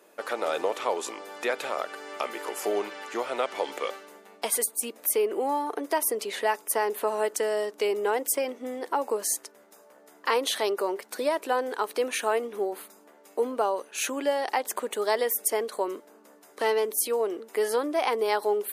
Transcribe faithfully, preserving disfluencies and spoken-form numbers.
Kanal Nordhausen. Der Tag. Am Mikrofon Johanna Pompe. Es ist siebzehn Uhr und das sind die Schlagzeilen für heute, den neunzehnten August. Einschränkung Triathlon auf dem Scheunenhof. Umbau Schule als kulturelles Zentrum. Prävention gesunde Ernährung